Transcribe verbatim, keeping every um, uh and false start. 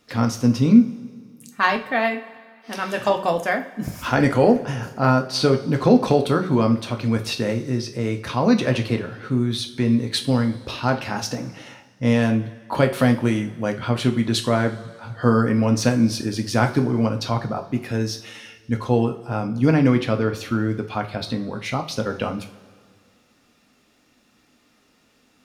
Constantine. Hi, Craig. And I'm Nicole Coulter. Hi, Nicole. Uh, so Nicole Coulter, who I'm talking with today, is a college educator who's been exploring podcasting. And quite frankly, like, how should we describe her in one sentence is exactly what we want to talk about, because Nicole, um, you and I know each other through the podcasting workshops that are done